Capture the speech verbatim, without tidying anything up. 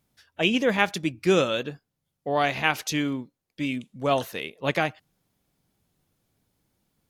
I either have to be good or I have to be wealthy. Like I,